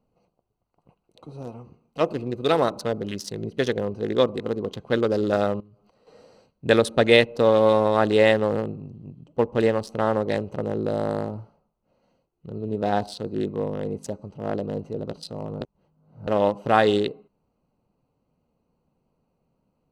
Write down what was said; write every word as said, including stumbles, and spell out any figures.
Cos'era? Tra l'altro i film di Futurama sono bellissimi, mi dispiace che non te li ricordi, però tipo c'è quello del, dello spaghetto alieno, polpo alieno strano che entra nel, nell'universo, tipo, e inizia a controllare le menti delle persone. Però Fry